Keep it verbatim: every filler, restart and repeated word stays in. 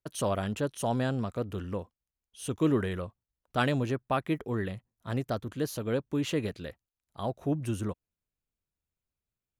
त्या चोरांच्या चोंब्यान म्हाका धरलो, सकयल उडयलो, ताणें म्हजें पाकीट ओडलें आनी तातूंतले सगळे पयशे घेतले. हांव खूब झुजलों.